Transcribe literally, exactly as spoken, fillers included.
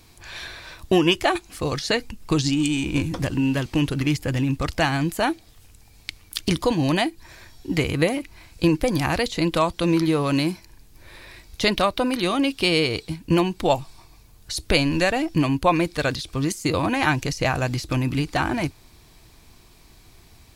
Unica, forse, così dal, dal punto di vista dell'importanza, il Comune deve impegnare centootto milioni. centootto milioni che non può spendere, non può mettere a disposizione, anche se ha la disponibilità nei